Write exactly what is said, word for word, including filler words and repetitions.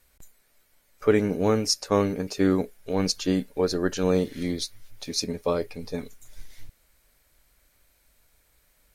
Putting one's tongue into one's cheek was originally used to signify contempt.